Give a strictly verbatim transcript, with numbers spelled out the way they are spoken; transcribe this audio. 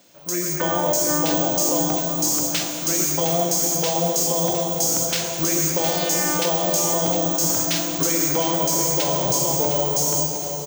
Reborn,